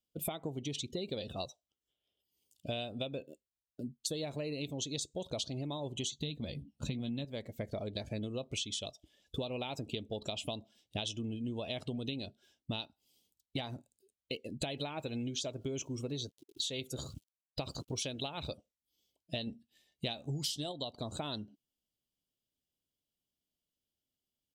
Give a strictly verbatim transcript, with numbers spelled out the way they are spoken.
het vaak over Just Eat Takeaway gehad. Uh, we hebben twee jaar geleden, een van onze eerste podcasts ging helemaal over Just Eat Takeaway. Gingen we netwerkeffecten uitleggen en hoe dat precies zat. Toen hadden we later een keer een podcast van, ja, ze doen nu wel erg domme dingen. Maar ja, een tijd later, en nu staat de beurskoers, wat is het, zeventig, tachtig procent lager. En ja, hoe snel dat kan gaan.